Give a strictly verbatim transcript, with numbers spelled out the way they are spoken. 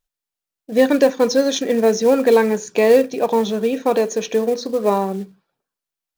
Während der französischen Invasion gelang es Sckell, die Orangerie vor der Zerstörung zu bewahren.